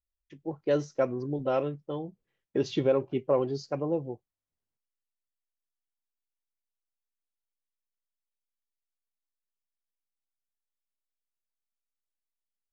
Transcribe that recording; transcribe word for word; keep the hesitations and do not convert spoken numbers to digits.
porque as escadas mudaram, então eles tiveram que ir para onde a escada levou.